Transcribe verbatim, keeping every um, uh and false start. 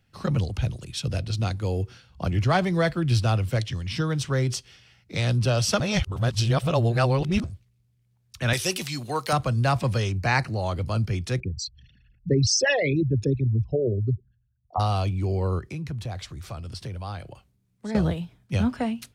criminal penalty. So that does not go on your driving record, does not affect your insurance rates. And uh, some, and I think if you work up enough of a backlog of unpaid tickets, they say that they can withhold uh, your income tax refund of the state of Iowa. Really? So, yeah. Okay.